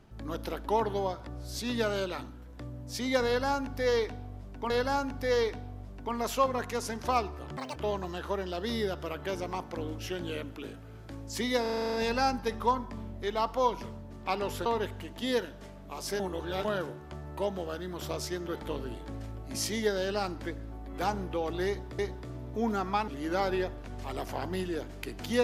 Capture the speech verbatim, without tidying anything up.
Nuestra Córdoba sigue adelante, sigue adelante, con adelante con las obras que hacen falta, para que todo nos mejore en la vida, para que haya más producción y empleo. Sigue adelante con el apoyo a los sectores que quieren hacer un hogar nuevo, como venimos haciendo estos días. Y sigue adelante dándole una mano solidaria a las familias que quieren